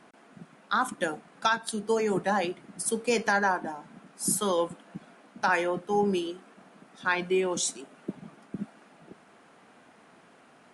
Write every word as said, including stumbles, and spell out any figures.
After Katsutoyo died, Suketada served Toyotomi Hideyoshi.